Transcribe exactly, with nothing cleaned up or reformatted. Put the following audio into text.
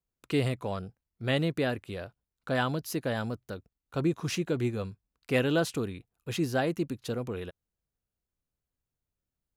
K है कौन, मैंने प्यार किया, कयामत से कयामत तक, कभी खुशी कभी गम, केरला स्टोरी अशीं जायतीं पिक्चरां पळयल्यांत.